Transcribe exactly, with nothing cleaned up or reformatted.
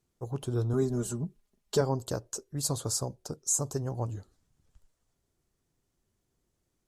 Route de Noé-Nouzou, quarante-quatre, huit cent soixante Saint-Aignan-Grandlieu